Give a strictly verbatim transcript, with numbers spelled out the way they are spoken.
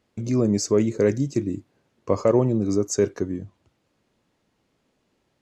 могилами своих родителей, похороненных за церковью.